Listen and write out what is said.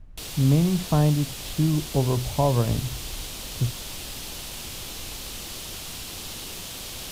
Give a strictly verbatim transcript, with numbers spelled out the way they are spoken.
Many find it too overpowering.